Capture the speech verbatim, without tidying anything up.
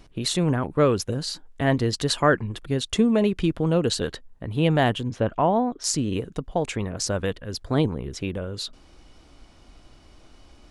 He soon outgrows this, and is disheartened because too many people notice it, and he imagines that all see the paltriness of it as plainly as he does.